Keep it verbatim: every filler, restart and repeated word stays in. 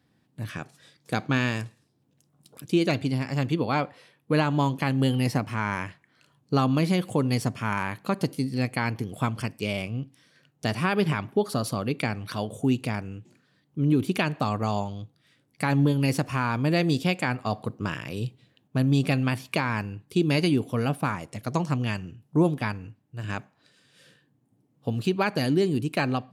นะครับกลับมาที่อาจารย์พิษนะอาจารย์พิษบอกว่าเวลามองการเมืองในสภาเราไม่ใช่คนในสภาก็จะจินตนาการถึงความขัดแย้งแต่ถ้าไปถามพวกสสด้วยกันเขาคุยกันมันอยู่ที่การต่อรองการเมืองในสภาไม่ได้มีแค่การออกกฎหมายมันมีการมาธิการที่แม้จะอยู่คนละฝ่ายแต่ก็ต้องทำงานร่วมกันนะครับผมคิดว่าแต่เรื่องอยู่ที่การ